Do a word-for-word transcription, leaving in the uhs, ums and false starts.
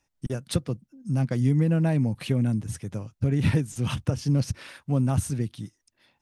いや、ちょっとなんか夢のない目標なんですけど、とりあえず私のもうなすべき